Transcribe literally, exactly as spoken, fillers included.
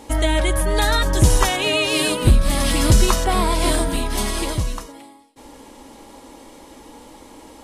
that it's not the same. He'll be back. He'll be back.